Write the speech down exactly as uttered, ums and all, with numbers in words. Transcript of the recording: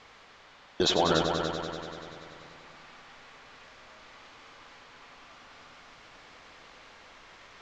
Just wondering.